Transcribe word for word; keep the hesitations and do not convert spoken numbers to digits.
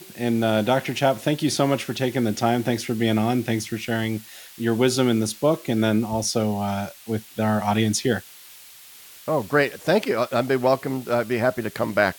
And uh, Doctor Chapp, thank you so much for taking the time. Thanks for being on. Thanks for sharing your wisdom in this book, and then also uh, with our audience here. Oh, great. Thank you. I'd be welcome. I'd be happy to come back